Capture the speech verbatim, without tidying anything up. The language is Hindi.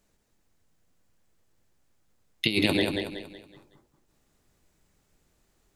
ठीक है भाई।